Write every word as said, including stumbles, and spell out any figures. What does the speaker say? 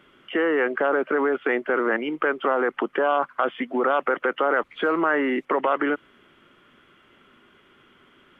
cheie în care trebuie să intervenim pentru a le putea asigura perpetuarea. Cel mai probabil